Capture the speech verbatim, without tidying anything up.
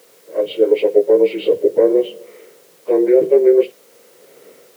al cielos apopános y zapopanas, cambiar también nuestra